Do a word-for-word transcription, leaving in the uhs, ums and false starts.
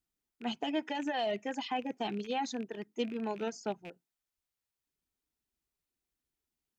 محتاجة كذا كذا حاجة تعمليها عشان ترتبي موضوع السفر.